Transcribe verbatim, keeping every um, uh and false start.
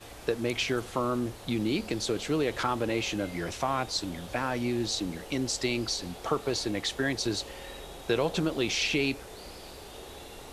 that makes your firm unique. And so it's really a combination of your thoughts and your values and your instincts and purpose and experiences that ultimately shape